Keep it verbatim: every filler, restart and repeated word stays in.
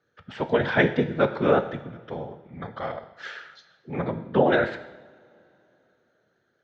そこにハイテクが加わってくると、なんか、なんかどうやら